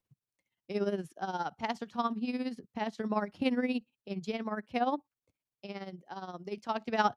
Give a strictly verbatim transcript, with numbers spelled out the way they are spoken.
It was, uh, Pastor Tom Hughes, Pastor Mark Henry, and Jan Markell, and, um, they talked about